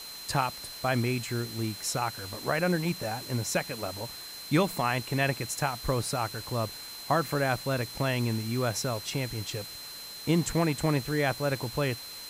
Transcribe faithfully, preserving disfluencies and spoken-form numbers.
topped by Major League Soccer. But right underneath that, in the second level, you'll find Connecticut's top pro soccer club, Hartford Athletic, playing in the U S L Championship. In twenty twenty-three, Athletic will play